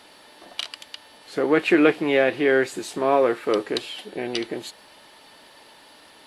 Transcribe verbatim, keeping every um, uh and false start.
So what you're looking at here is the smaller focus, and you can